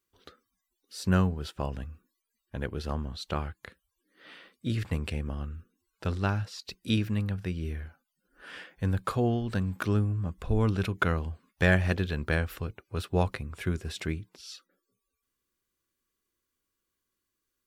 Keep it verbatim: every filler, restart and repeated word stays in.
Snow was falling, and it was almost dark. Evening came on, the last evening of the year. In the cold and gloom, a poor little girl, bareheaded and barefoot, was walking through the streets.